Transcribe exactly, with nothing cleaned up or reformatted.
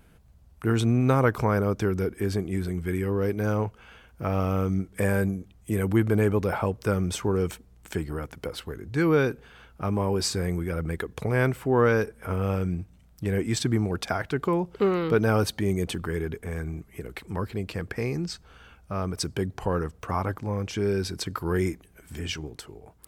There's not a client out there that isn't using video right now. Um, and, you know, we've been able to help them sort of figure out the best way to do it. I'm always saying we got to make a plan for it. Um, you know, it used to be more tactical, mm. but now it's being integrated in, you know, marketing campaigns. Um, it's a big part of product launches. It's a great visual tool.